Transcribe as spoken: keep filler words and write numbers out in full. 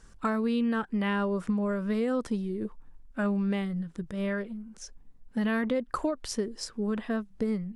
Are we not now of more avail to you, O men of the bearings, than our dead corpses would have been?